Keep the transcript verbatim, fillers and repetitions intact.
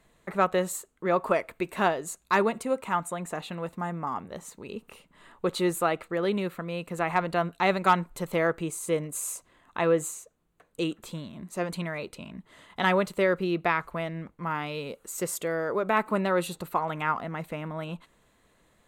Talk about this real quick because I went to a counseling session with my mom this week, which is like really new for me because I haven't done, I haven't gone to therapy since I was eighteen, seventeen or eighteen. And I went to therapy back when my sister, back when there was just a falling out in my family.